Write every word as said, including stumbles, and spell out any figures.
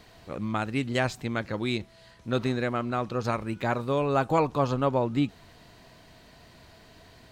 Madrid, llàstima que avui no tindrem amb naltros a Ricardo, la qual cosa no vol dir